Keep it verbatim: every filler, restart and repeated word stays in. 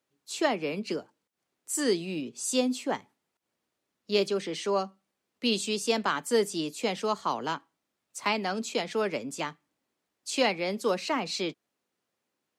劝人者，自欲先劝。也就是说，必须先把自己劝说好了，才能劝说人家。劝人做善事，